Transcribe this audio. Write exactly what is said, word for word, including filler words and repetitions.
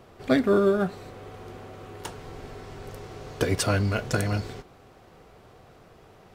Later. Daytime Matt Damon.